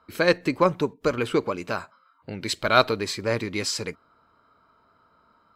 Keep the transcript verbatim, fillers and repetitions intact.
difetti quanto per le sue qualità, un disperato desiderio di essere